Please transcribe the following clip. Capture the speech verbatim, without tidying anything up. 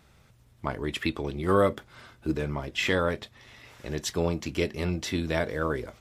Might reach people in Europe who then might share it, and it's going to get into that area.